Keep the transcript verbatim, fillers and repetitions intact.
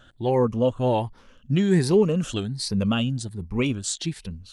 Lord Loch Awe knew his own influence in the minds of the bravest chieftains.